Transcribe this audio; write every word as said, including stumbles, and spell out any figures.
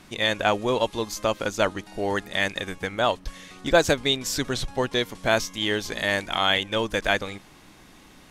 and I will upload stuff as I record and edit them out. You guys have been super supportive for past years, and I know that I don't